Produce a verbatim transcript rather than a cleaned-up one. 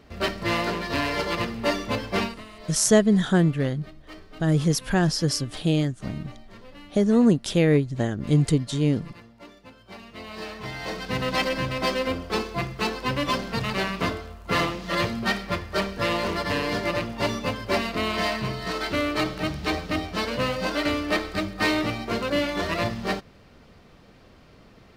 The seven hundred, by his process of handling, had only carried them into June.